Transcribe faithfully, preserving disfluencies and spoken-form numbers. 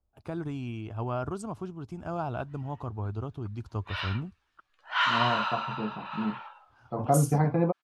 كالوري، هو الرز ما فيهوش بروتين قوي على قد ما هو كربوهيدرات ويديك طاقه، فاهمني؟ اه صح كده، صح ماشي. طب كمل، بس في حاجه تانية بقى؟